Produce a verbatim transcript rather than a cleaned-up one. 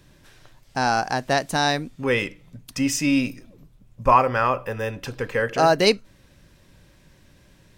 Uh, at that time. Wait, D C bought him out and then took their character? Uh, they